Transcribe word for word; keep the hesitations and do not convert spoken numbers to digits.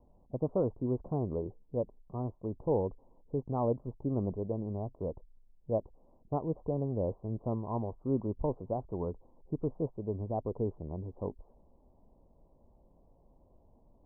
At the first he was kindly, yet honestly told his knowledge was too limited and inaccurate. Yet, notwithstanding this, and some almost rude repulses afterward, he persisted in his application and his hopes.